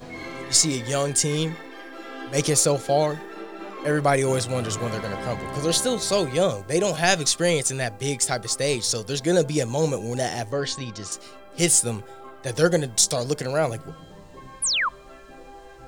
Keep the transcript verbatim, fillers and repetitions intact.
you see a young team make it so far, everybody always wonders when they're going to crumble because they're still so young. They don't have experience in that big type of stage. So there's going to be a moment when that adversity just hits them that they're going to start looking around like,